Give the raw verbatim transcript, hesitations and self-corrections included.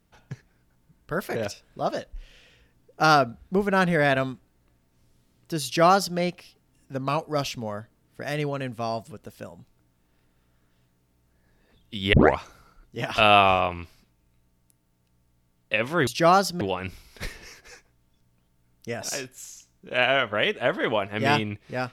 Perfect. Yeah. Love it. Um, moving on here, Adam. Does Jaws make the Mount Rushmore for anyone involved with the film? Yeah. Yeah. Um. Every Jaws ma- one. Yes. It's uh, right. Everyone. I yeah. mean, yeah.